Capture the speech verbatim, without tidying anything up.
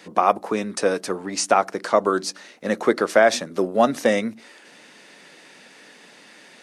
Bob Quinn to, to restock the cupboards in a quicker fashion. The one thing